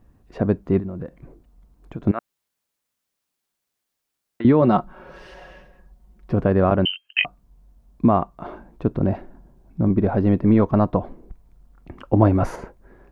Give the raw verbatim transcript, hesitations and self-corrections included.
喋っているので、ちょっとなような状態ではあるんですが、まあちょっとねのんびり始めてみようかなと思います。